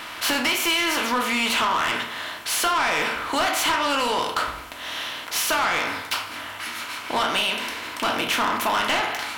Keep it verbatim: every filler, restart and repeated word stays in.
So this is review time. So let's have a little look. So let me let me try and find it.